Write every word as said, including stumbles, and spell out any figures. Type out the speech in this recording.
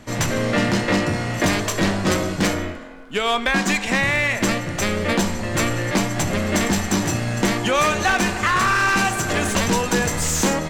Your magic hand, your loving eyes, kissable lips,